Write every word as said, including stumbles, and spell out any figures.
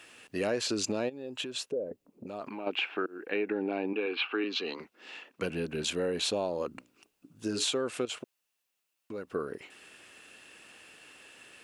The ice is nine inches thick, not much for eight or nine days freezing, but it is very solid. The surface was slippery.